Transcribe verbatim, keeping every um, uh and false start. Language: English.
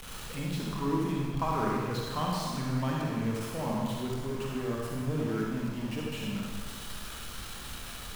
Ancient Peruvian pottery has constantly reminded me of forms with which we are familiar in Egyptian